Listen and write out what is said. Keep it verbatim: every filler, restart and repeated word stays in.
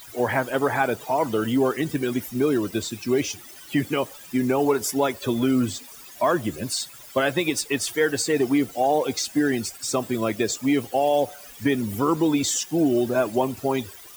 or have ever had a toddler, you are intimately familiar with this situation. You know, you know what it's like to lose arguments. But I think it's it's fair to say that we have all experienced something like this. We have all been verbally schooled at one point